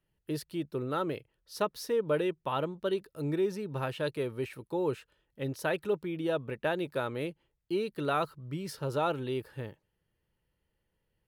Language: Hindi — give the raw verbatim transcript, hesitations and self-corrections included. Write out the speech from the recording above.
इसकी तुलना में सबसे बड़े पारंपरिक अंग्रेज़ी भाषा के विश्वकोश एनसाइक्लोपीडिया ब्रिटानिका में एक लाख बीस हजार लेख हैं।